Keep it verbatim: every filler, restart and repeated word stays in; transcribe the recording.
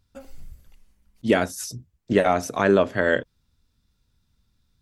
Yes, yes, I love her.